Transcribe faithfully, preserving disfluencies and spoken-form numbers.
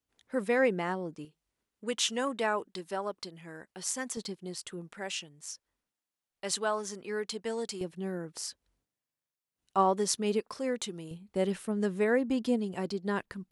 Her very malady, which no doubt developed in her a sensitiveness to impressions, as well as an irritability of nerves. All this made it clear to me that if from the very beginning I did not completely